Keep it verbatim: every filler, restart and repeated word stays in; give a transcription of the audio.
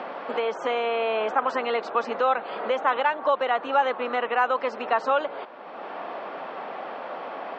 De ese, estamos en el expositor de esta gran cooperativa de primer grado que es Vicasol.